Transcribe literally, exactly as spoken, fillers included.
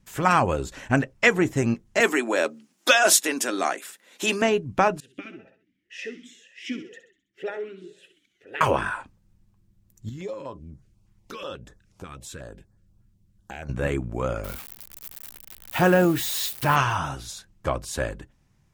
Flowers and everything everywhere burst into life. He made buds bud, shoots shoot, flowers flower. You're good, God said. And they were. Hello, stars, God said.